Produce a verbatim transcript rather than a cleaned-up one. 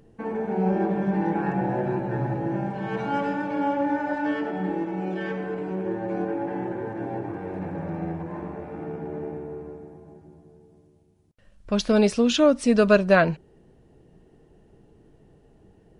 Poštovani slušaoci, dobar dan.